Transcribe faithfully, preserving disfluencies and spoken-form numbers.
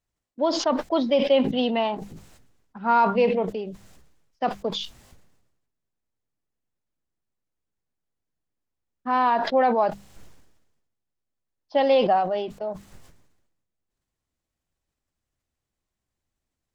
वो सब कुछ देते हैं फ्री में। हाँ, वे प्रोटीन, सब कुछ। हाँ, थोड़ा बहुत चलेगा, वही तो।